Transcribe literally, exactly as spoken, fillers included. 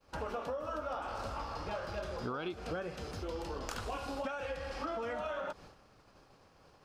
Push up further or not? You got it, you got to go. You ready? Ready. Go over. Watch the got it. Clear.